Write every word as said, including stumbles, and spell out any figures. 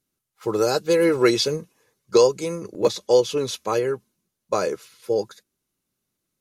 For that very reason, Gauguin was also inspired by folk.